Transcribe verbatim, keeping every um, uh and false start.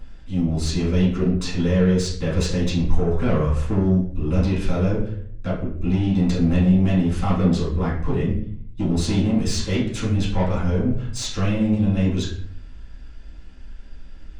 You will see a vagrant, hilarious, devastating porker, a full-blooded fellow that would bleed into many, many fathoms of black pudding. You will see him escaped from his proper home, straying in a neighbour's